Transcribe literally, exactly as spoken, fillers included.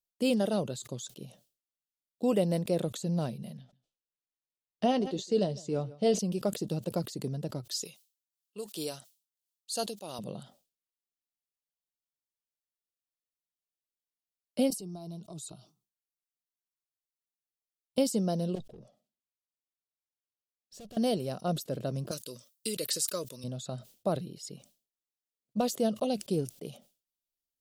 Tiina Raudaskoski. Kuudennen kerroksen nainen. Äänitys Silensio, Helsinki kaksituhattakaksikymmentäkaksi. Lukija Satu Paavola. Ensimmäinen osa. Ensimmäinen luku. sata neljä Amsterdamin katu, yhdeksäs kaupunginosa, Pariisi. Bastian, ole kiltti.